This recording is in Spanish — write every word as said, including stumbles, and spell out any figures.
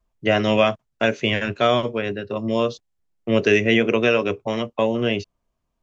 ya no va. Al fin y al cabo, pues de todos modos, como te dije, yo creo que lo que es para uno es para uno y